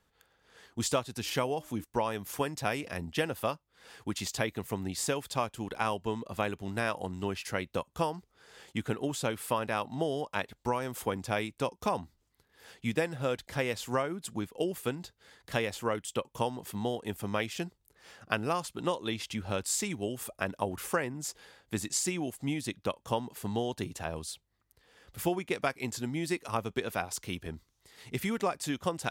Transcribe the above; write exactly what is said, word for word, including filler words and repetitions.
We started the show off with Brian Fuente and Jennifer, which is taken from the self-titled album available now on noise trade dot com. You can also find out more at brian fuente dot com. You then heard K S Rhodes with Orphaned, k s rhodes dot com for more information. And last but not least, you heard Seawolf and Old Friends. Visit seawolf music dot com for more details. Before we get back into the music, I have a bit of housekeeping. If you would like to contact